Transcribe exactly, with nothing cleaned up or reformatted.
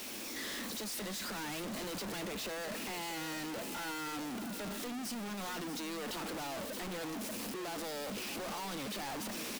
just finished crying, and they took my picture, and um, the things you weren't allowed to do or talk about, and your level were all in your tags.